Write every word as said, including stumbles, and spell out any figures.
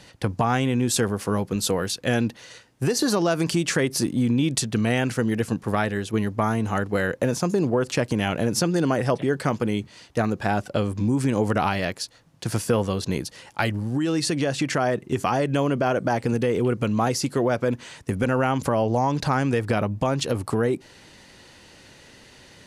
to buying a new server for open source. And this is eleven key traits that you need to demand from your different providers when you're buying hardware. And it's something worth checking out. And it's something that might help your company down the path of moving over to I X to fulfill those needs. I'd really suggest you try it. If I had known about it back in the day, it would have been my secret weapon. They've been around for a long time. They've got a bunch of great